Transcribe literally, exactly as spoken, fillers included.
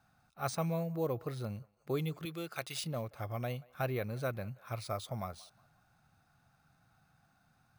आसामाव बरफोरजों बयनिख्रुइबो खाथिसिनाव थाफानाय हारियानो जादों हारसा समाज।